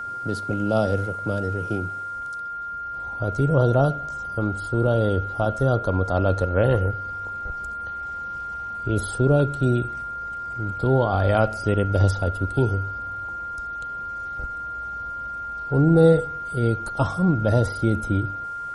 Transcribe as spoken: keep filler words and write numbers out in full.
बिस्मिल्लाहिर्रहमानिर्रहीम। ख़वातीन व हज़रात, हम सूरह फातिहा का मुताला कर रहे हैं। इस सूरह की दो आयात ज़ेर बहस आ चुकी हैं। उनमें एक अहम बहस ये थी